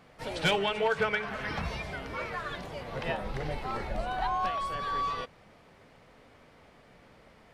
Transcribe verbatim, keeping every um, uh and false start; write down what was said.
Still one more coming. Okay, we'll make it work out. Thanks, I appreciate it.